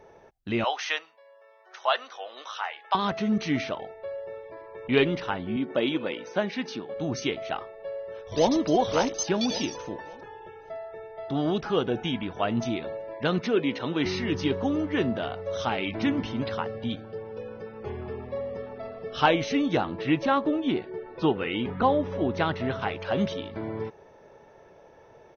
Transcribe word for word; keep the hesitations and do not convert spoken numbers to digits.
辽参，传统海八珍之首，原产于北纬三十九度线上，黄渤海交界处。独特的地理环境让这里成为世界公认的海珍品产地。海参养殖加工业作为高附加值海产品，